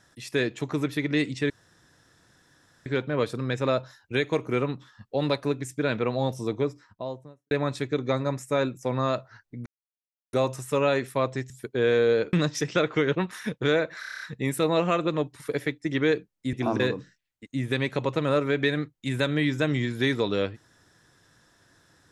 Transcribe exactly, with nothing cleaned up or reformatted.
İşte çok hızlı bir şekilde içerik üretmeye başladım. Mesela rekor kırıyorum. on dakikalık bir speedrun yapıyorum. on otuz dokuz. Altına Süleyman Çakır, Gangnam Style, sonra Galatasaray, Fatih e, şeyler koyuyorum ve insanlar harbiden o puf efekti gibi izilde izlemeyi kapatamıyorlar ve benim izlenme yüzdem yüzde yüz oluyor.